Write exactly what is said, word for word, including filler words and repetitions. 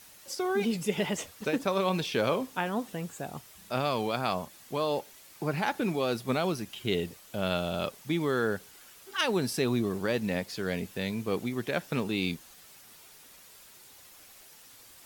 story? You did. Did I tell it on the show? I don't think so. Oh, wow. Well, what happened was when I was a kid, uh, we were, I wouldn't say we were rednecks or anything, but we were definitely